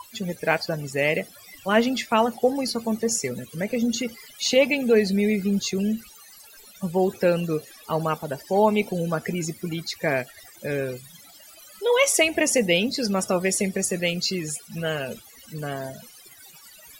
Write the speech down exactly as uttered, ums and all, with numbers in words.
o retrato da miséria. Lá a gente fala como isso aconteceu, né? Como é que a gente chega em dois mil e vinte e um voltando ao mapa da fome, com uma crise política, uh, não é sem precedentes, mas talvez sem precedentes na, na,